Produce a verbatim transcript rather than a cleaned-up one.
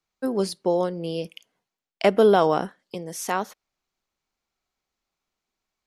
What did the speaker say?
Andrew was born near Ebilowa in the South